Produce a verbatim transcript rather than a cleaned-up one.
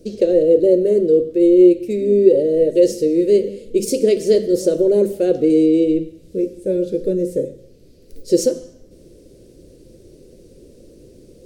K L M N O P Q R S T U V X Y Z, nous savons l'alphabet. Oui, ça je connaissais. C'est ça?